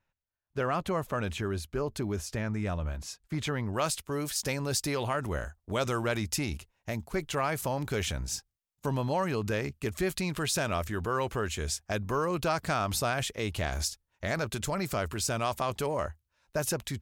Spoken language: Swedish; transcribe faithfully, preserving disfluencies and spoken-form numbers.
Their outdoor furniture is built to withstand the elements, featuring rust-proof stainless steel hardware, weather-ready teak, and quick-dry foam cushions. For Memorial Day, get fifteen percent off your Burrow purchase at burrow dot com slash acast and up to twenty-five percent off outdoor. That's up to